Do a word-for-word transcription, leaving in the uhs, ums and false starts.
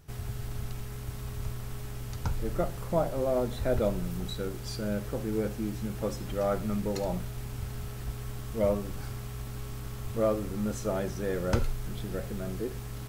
They've got quite a large head on them, so it's uh, probably worth using a Posi-Drive number one rather, rather than the size zero, which is recommended.